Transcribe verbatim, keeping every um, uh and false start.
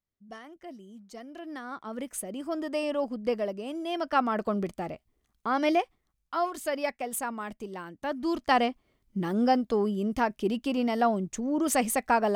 ಬ್ಯಾಂಕಲ್ಲಿ ಜನ್ರನ್ನ ಅವ್ರಿಗ್ ಸರಿಹೊಂದದೇ ಇರೋ ಹುದ್ದೆಗಳ್ಗೆ ನೇಮಕ ಮಾಡ್ಕೊಂಡ್ಬಿಡ್ತಾರೆ, ಆಮೇಲೆ ಅವ್ರ್ ಸರ್ಯಾಗ್ ಕೆಲ್ಸ ಮಾಡ್ತಿಲ್ಲ ಅಂತ ದೂರ್ತಾರೆ. ನಂಗಂತೂ ಇಂಥ ಕಿರಿಕಿರಿನೆಲ್ಲ ಒಂಚೂರೂ ಸಹಿಸಕ್ಕಾಗಲ್ಲ.